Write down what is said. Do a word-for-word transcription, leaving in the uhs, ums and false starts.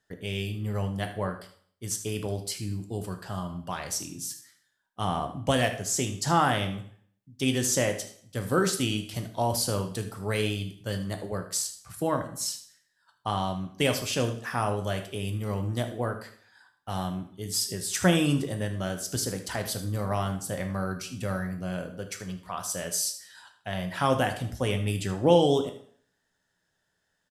a neural network is able to overcome biases. Um, but at the same time, dataset diversity can also degrade the network's performance. Um, they also showed how like a neural network um, is, is trained, and then the specific types of neurons that emerge during the, the training process, and how that can play a major role